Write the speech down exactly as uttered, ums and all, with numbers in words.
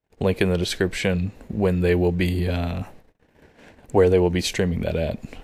link in the description when they will be, uh, where they will be streaming that at.